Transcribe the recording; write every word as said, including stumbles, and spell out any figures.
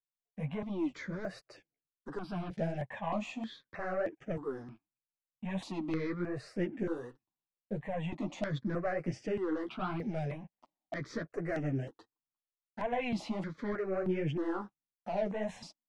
They're giving you trust because they have done a cautious pilot program. You have to be able to sleep good because you can trust nobody can steal your electronic money except the government. Our lady's here for forty-one years now. All this